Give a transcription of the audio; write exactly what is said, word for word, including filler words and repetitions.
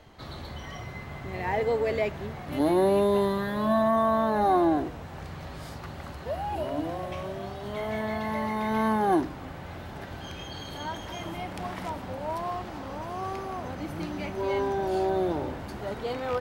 Mira, algo huele aquí. Sáquenme, por favor, no. No distingue quién. ¿De quién me voy?